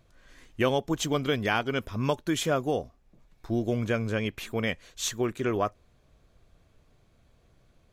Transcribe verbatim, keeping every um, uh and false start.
영업부 직원들은 야근을 밥 먹듯이 하고 부공장장이 피곤해 시골길을 왔다